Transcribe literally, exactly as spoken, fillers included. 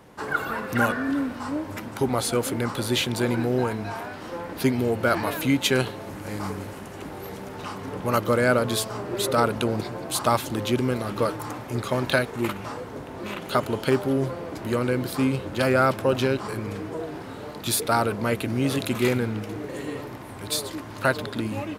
not put myself in them positions anymore and think more about my future. And when I got out, I just started doing stuff legitimate. I got in contact with a couple of people, Beyond Empathy, J R Project, and just started making music again, and it's practically